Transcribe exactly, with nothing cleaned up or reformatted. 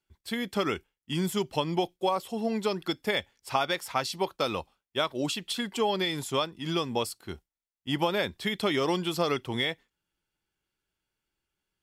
트위터를 인수 번복과 소송전 끝에 사백사십억 달러, 약 오십칠조 원에 인수한 일론 머스크. 이번엔 트위터 여론조사를 통해